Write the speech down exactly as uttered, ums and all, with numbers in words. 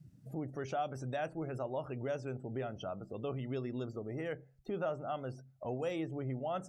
food for Shabbos, and that's where his halachic residence will be on Shabbos, although he really lives over here. two thousand amas away is where he wants